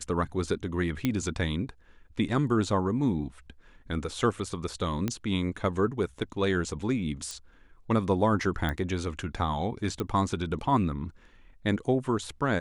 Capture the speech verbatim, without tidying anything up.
the requisite degree of heat is attained, the embers are removed, and the surface of the stones being covered with thick layers of leaves, one of the larger packages of tutao is deposited upon them and overspread